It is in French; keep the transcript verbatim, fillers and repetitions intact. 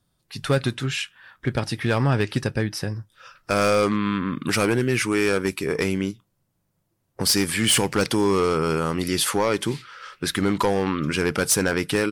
qui toi te touche plus particulièrement, avec qui t'as pas eu de scène? Euh, j'aurais bien aimé jouer avec Amy. On s'est vu sur le plateau euh, un millier de fois et tout, parce que même quand j'avais pas de scène avec elle,